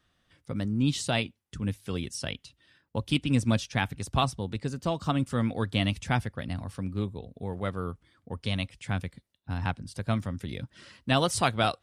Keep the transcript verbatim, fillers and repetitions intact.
from a niche site to an affiliate site, while keeping as much traffic as possible, because it's all coming from organic traffic right now, or from Google, or wherever organic traffic uh, happens to come from for you. Now let's talk about